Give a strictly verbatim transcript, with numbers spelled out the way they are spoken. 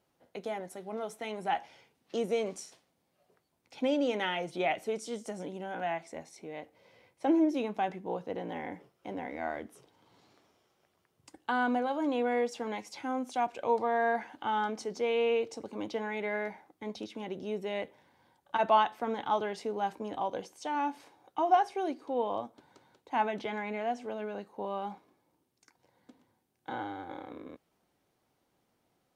again, it's like one of those things that isn't Canadianized yet, so it just doesn't, you don't have access to it. Sometimes you can find people with it in their in their yards. Um, my lovely neighbors from next town stopped over um, today to look at my generator and teach me how to use it. I bought from the elders who left me all their stuff. Oh, that's really cool to have a generator. That's really, really cool. Um,